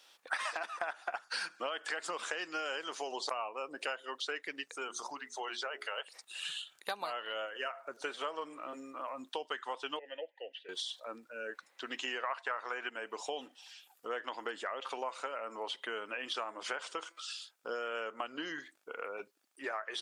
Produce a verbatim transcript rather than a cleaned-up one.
Nou, ik trek nog geen uh, hele volle zalen. En ik krijg er ook zeker niet de uh, vergoeding voor die zij krijgt. Ja, maar maar uh, ja, het is wel een, een, een topic wat enorm in opkomst is. En uh, toen ik hier acht jaar geleden mee begon, werd ik nog een beetje uitgelachen. En was ik een eenzame vechter. Uh, maar nu... Uh, Ja, is